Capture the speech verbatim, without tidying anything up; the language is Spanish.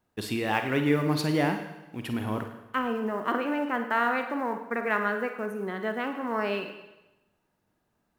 Si Dark lo lleva más allá, mucho mejor. Ay, no, a mí me encantaba ver como programas de cocina, ya sean como de